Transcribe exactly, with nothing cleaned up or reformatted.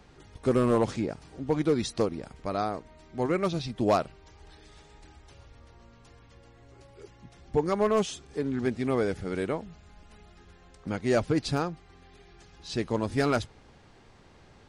cronología, un poquito de historia, para volvernos a situar. Pongámonos en el veintinueve de febrero. En aquella fecha se conocían las